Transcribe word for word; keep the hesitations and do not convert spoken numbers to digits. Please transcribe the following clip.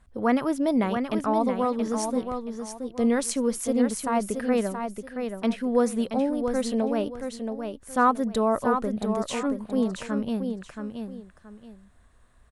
When it was midnight, when it was and all midnight, the world was asleep, the, world was asleep, the nurse who was sitting beside the cradle, the cradle and who was the only was person, the awake, only person awake, saw the door saw open the door and the true queen come in.